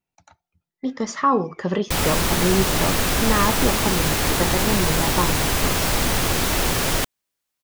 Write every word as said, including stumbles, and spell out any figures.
Nid oes hawl cyfreithiol arweinidog na ydy ohonynt i benderfynu ar ran achos.